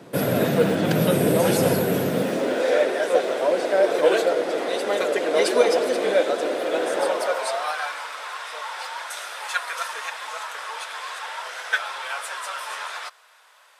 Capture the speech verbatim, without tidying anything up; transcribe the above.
Ich habe dich gehört. Also, dann ist es schon zwei Füße mal an. Ich habe gedacht, wir hätten gedacht, wir